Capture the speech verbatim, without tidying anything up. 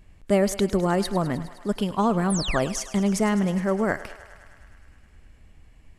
There stood the wise woman, looking all round the place and examining her work.